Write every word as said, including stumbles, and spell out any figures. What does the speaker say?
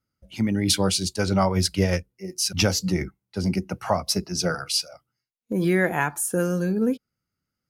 human resources doesn't always get its just due, doesn't get the props it deserves. So you're absolutely